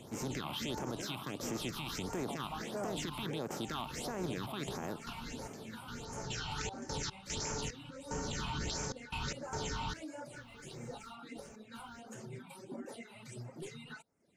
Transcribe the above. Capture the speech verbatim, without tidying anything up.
已经表示他们计划持续进行对话，但是并没有提到下一轮会谈。